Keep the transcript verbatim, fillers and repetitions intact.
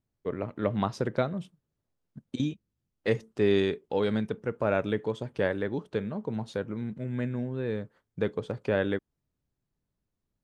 los, los más cercanos. Y este, obviamente prepararle cosas que a él le gusten, ¿no? Como hacerle un, un menú de, de cosas que a él le